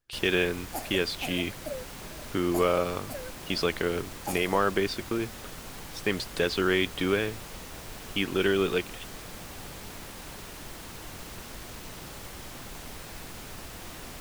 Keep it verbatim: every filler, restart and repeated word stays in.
kid in P S G who, uh, he's like a Neymar basically. His name's Desiree Doué. He literally, like,